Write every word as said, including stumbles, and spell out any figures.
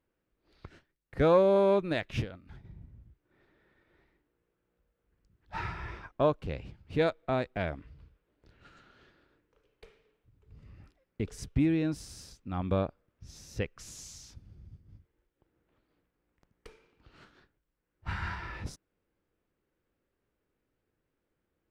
Connection. Okay, here I am. Experience number six.